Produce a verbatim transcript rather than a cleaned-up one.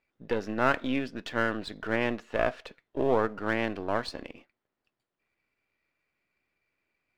does not use the terms grand theft or grand larceny.